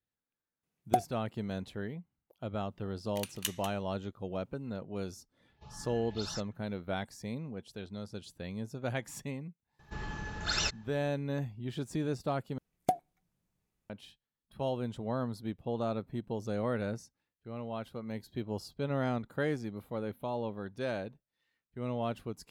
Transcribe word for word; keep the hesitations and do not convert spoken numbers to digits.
This documentary about the results of the biological weapon that was sold as some kind of vaccine, which there's no such thing as a vaccine, then you should see this documentary. Watch twelve-inch worms be pulled out of people's aortas. If you want to watch what makes people spin around crazy before they fall over dead, if you want to watch what's